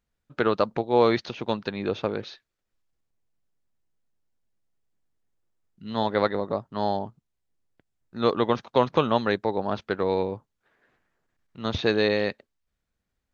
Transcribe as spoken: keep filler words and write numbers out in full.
pero tampoco he visto su contenido, ¿sabes? No, que va, que va, que va. No, lo, lo conozco, conozco el nombre y poco más, pero no sé de...